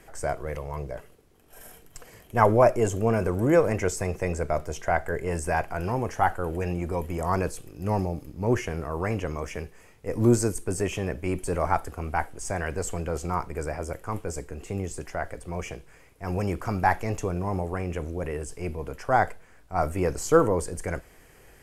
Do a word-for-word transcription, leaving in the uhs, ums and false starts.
that right along there. Now, what is one of the real interesting things about this tracker is that a normal tracker, when you go beyond its normal motion or range of motion, it loses its position, it beeps, it'll have to come back to center. This one does not, because it has that compass, it continues to track its motion. And when you come back into a normal range of what it is able to track uh, via the servos, it's going to